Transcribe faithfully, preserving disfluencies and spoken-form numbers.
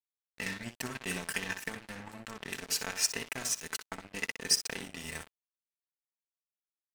El mito de la creación del mundo de los aztecas expande esta idea.